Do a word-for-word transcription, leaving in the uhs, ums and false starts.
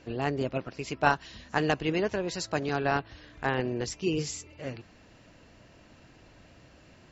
Finlàndia per participar en la primera travessa espanyola en esquís.